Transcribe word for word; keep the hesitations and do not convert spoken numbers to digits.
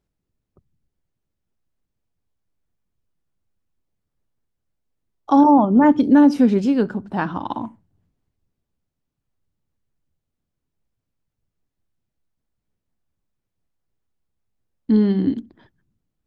哦，那那确实这个可不太好。嗯，